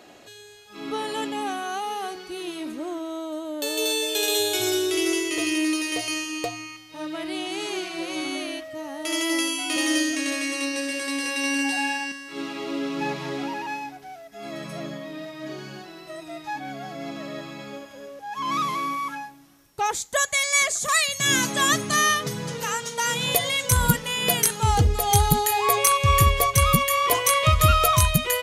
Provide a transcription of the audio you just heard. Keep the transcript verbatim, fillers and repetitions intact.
কষ্ট দিলে সই না যত কান্দাইলে